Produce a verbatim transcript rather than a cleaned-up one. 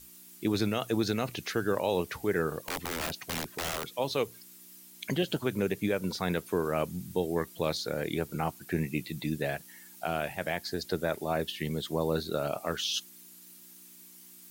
It was enough. It was enough to trigger all of Twitter over the last twenty-four hours. Also, just a quick note: if you haven't signed up for uh, Bulwark Plus, uh, you have an opportunity to do that. Uh, have access to that live stream as well as uh, our